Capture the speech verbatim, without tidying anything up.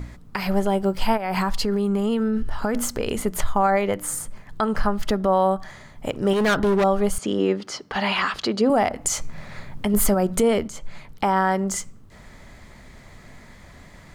I was like, okay, I have to rename Heartspace. It's hard. It's uncomfortable. It may not be well received, but I have to do it. And so I did. And